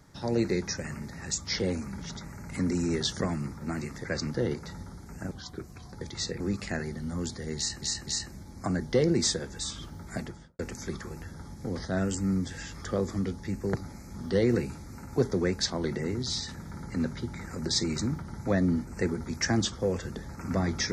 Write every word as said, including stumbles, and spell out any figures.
Holiday trend has changed in the years from nineteen to present date. That was the fifty-six. We carried in those days is, is on a daily service out of, out of Fleetwood. four thousand, twelve hundred people daily, with the Wakes holidays in the peak of the season, when they would be transported by train